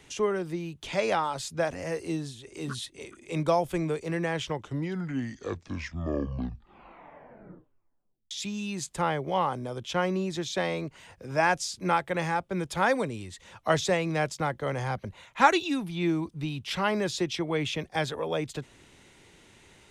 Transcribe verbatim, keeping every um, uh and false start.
sort of the chaos that is is engulfing the international community at this moment seize Taiwan. Now, the Chinese are saying that's not going to happen. The Taiwanese are saying that's not going to happen. How do you view the China situation as it relates to